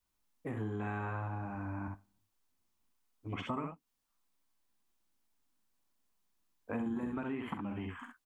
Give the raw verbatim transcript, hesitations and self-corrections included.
ال- المشتري. ال- المريخ المريخ.